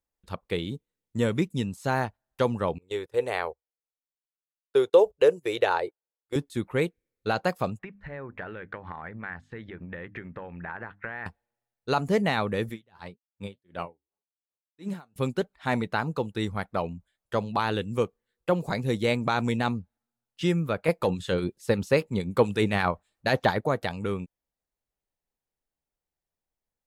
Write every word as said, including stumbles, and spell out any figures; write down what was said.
thập kỷ nhờ biết nhìn xa, trông rộng như thế nào. Từ tốt đến vĩ đại, Good to Great là tác phẩm tiếp theo trả lời câu hỏi mà Xây dựng để trường tồn đã đặt ra. Làm thế nào để vĩ đại ngay từ đầu? Tiến hành phân tích hai mươi tám công ty hoạt động trong ba lĩnh vực trong khoảng thời gian ba mươi năm. Jim và các cộng sự xem xét những công ty nào đã trải qua chặng đường